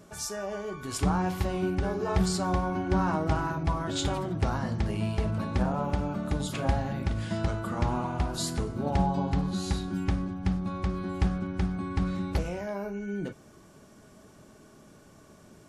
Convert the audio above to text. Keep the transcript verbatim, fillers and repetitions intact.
Said this life ain't no love song, while I marched on blindly and my knuckles dragged across the walls. And